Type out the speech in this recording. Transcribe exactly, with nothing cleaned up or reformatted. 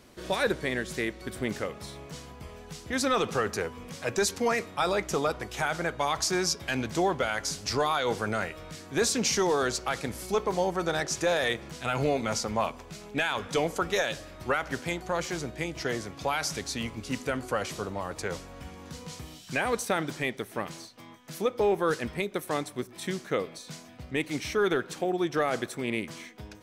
Apply the painter's tape between coats. Here's another pro tip. At this point, I like to let the cabinet boxes and the door backs dry overnight. This ensures I can flip them over the next day and I won't mess them up. Now, don't forget, wrap your paintbrushes and paint trays in plastic so you can keep them fresh for tomorrow too. Now it's time to paint the fronts. Flip over and paint the fronts with two coats, making sure they're totally dry between each.